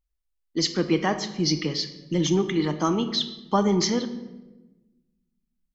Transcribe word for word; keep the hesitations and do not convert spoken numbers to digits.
Les propietats físiques dels nuclis atòmics poden ser